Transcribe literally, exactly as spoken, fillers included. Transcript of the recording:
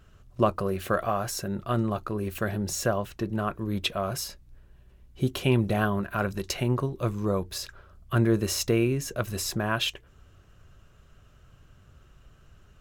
luckily for us and unluckily for himself, did not reach us. He came down out of the tangle of ropes under the stays of the smashed